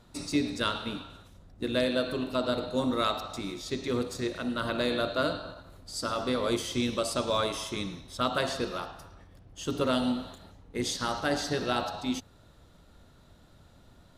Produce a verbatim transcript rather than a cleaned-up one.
নিশ্চিত জানি যে লাইলাতুল কাদার কোন রাতটি, সেটি হচ্ছে আন্নাহা লাইলাতা সাবে ঐশিন বা সাবা ঐশিন, সাতাইশের রাত। সুতরাং এই সাতাইশের রাতটি